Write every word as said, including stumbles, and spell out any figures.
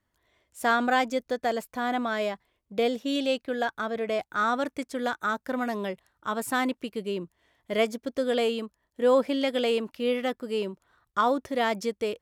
സാമ്രാജ്യത്വ തലസ്ഥാനമായ ഡൽഹിയിലേക്കുള്ള അവരുടെ ആവർത്തിച്ചുള്ള ആക്രമണങ്ങൾ അവസാനിപ്പിക്കുകയും രജ്പുത്തുകളെയും രോഹില്ലകളെയും കീഴടക്കുകയും ഔധ് രാജ്യത്തെ